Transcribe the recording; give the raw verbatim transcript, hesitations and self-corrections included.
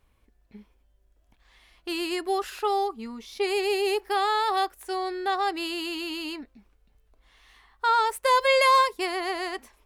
и бушующий, как цунами, оставляет